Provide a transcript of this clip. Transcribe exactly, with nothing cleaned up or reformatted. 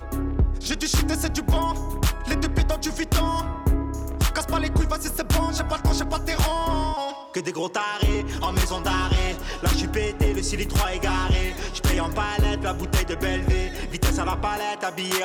J'ai du shit et c'est du bon. Les deux pieds dans du Vuitton. Casse pas les couilles, vas-y c'est bon. J'ai pas le temps, j'ai pas de terrain. Que des gros tarés en maison d'arrêt. Là j'suis pété, le six litres trois égaré. J'paye en palette la bouteille de Belvé. Vitesse à la palette, habillé